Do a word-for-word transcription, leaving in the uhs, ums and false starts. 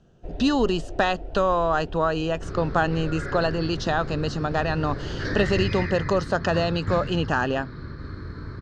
Più rispetto ai tuoi ex compagni di scuola del liceo che invece magari hanno preferito un percorso accademico in Italia.